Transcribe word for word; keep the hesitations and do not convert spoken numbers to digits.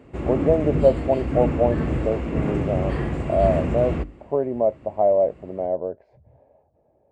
Porzingis has twenty-four points and thirteen rebounds. Uh, that's pretty much the highlight for the Mavericks.